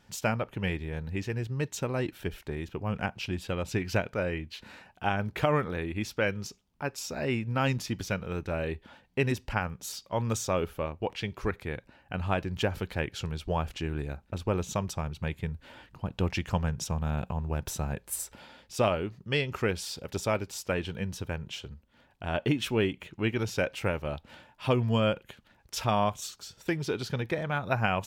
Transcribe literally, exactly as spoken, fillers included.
stand-up comedian. He's in his mid to late fifties, but won't actually tell us the exact age. And currently he spends, I'd say, ninety percent of the day in his pants on the sofa watching cricket and hiding Jaffa cakes from his wife Julia, as well as sometimes making quite dodgy comments on uh, on websites. So me and Chris have decided to stage an intervention. Uh, each week we're going to set Trevor homework, tasks, things that are just going to get him out of the house